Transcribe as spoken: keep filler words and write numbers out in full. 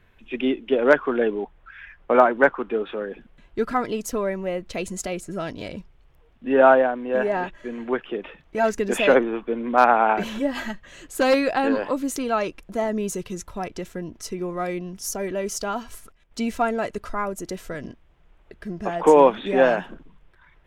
to get, get a record label, or like record deal, sorry. You're currently touring with Chasing Status, aren't you? Yeah, I am, yeah. yeah. It's been wicked. Yeah, I was going to say. The shows have been mad. Yeah. So, um, yeah. obviously, like, their music is quite different to your own solo stuff. Do you find, like, the crowds are different compared to... Of course, to, yeah. yeah.